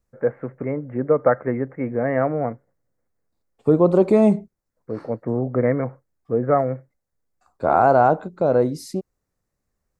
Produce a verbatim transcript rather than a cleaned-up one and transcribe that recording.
até surpreendido, tu acredita que ganhamos, mano? Foi contra quem? Foi contra o Grêmio, dois a um. Caraca, cara, aí sim.